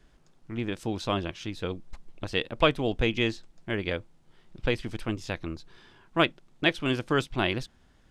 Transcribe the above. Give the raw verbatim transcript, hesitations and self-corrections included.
leave it full size actually, so that's it. Apply to all pages. There you go. Play through for twenty seconds. Right, next one is the first play. Let's